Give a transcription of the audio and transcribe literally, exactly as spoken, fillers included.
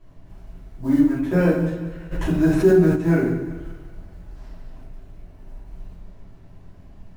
We returned to the cemetery.